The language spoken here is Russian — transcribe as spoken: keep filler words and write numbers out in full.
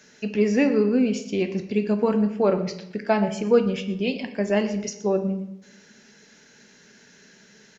И призывы вывести этот переговорный форум из тупика на сегодняшний день оказались бесплодными.